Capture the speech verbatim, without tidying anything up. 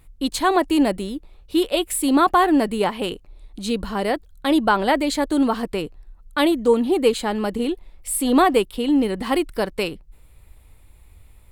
इछामती नदी ही एक सीमापार नदी आहे जी भारत आणि बांगलादेशातून वाहते आणि दोन्ही देशांमधील सीमा देखील निर्धारित करते.